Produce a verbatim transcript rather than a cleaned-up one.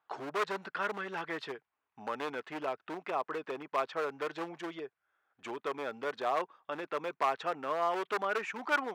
ખૂબ જ અંધકારમય લાગે છે. મને નથી લાગતું કે આપણે તેની પાછળ અંદર જવું જોઈએ. જો તમે અંદર જાઓ અને તમે પાછા ન આવો તો મારે શું કરવું?